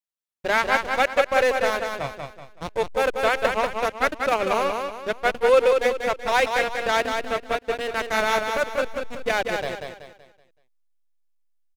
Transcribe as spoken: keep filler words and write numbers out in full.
ग्राहक बड़ परेशान था ओकर दंड हम तखन कहलौं जखन वो लोग सफाई कर्मचारी संबंध में नकारात्मक प्रतिक्रिया दे रहे